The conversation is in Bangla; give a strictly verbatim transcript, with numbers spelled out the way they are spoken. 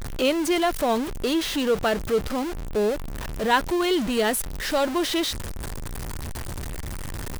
এঞ্জেলা ফং এই শিরোপার প্রথম ও রাকুয়েল ডিয়াজ সর্বশেষ